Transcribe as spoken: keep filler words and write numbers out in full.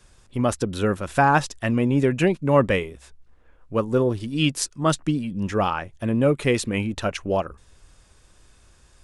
He must observe a fast and may neither drink nor bathe. What little he eats must be eaten dry, and in no case may he touch water.